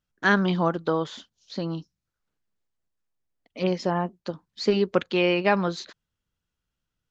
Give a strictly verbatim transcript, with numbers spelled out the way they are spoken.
Ah, mejor dos, sí, exacto. Sí, porque digamos,